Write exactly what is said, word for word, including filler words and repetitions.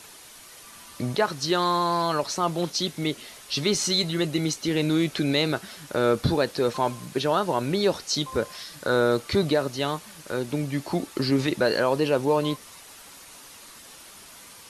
Gardien, alors c'est un bon type, mais je vais essayer de lui mettre des Mysterenoi tout de même euh, pour être, enfin j'aimerais avoir un meilleur type euh, que gardien, euh, donc du coup je vais, bah, alors déjà voir